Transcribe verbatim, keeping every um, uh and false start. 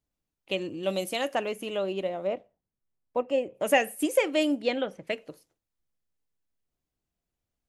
que lo mencionas, tal vez sí lo iré a ver. Porque, o sea, sí se ven bien los efectos.